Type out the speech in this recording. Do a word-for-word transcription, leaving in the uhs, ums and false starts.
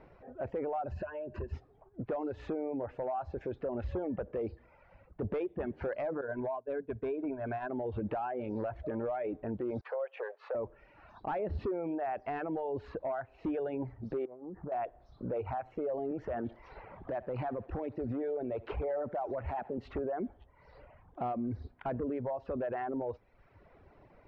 I think a lot of scientists don't assume, or philosophers don't assume, but they debate them forever, and while they're debating them, animals are dying left and right and being tortured. So I assume that animals are feeling beings, that they have feelings, and that they have a point of view and they care about what happens to them. Um, I believe also that animals